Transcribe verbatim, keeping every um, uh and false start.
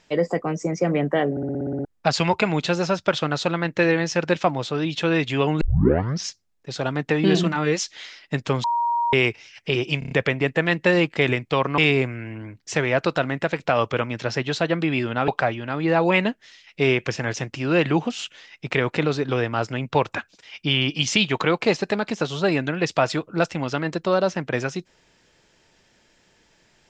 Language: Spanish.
esta conciencia ambiental. Asumo que muchas de esas personas solamente deben ser del famoso dicho de you only live once, de solamente vives Mm, una vez, entonces eh, eh, independientemente de que el entorno eh, se vea totalmente afectado, pero mientras ellos hayan vivido una boca y una vida buena, eh, pues en el sentido de lujos, y creo que los, de- lo demás no importa. Y, y sí, yo creo que este tema que está sucediendo en el espacio, lastimosamente todas las empresas y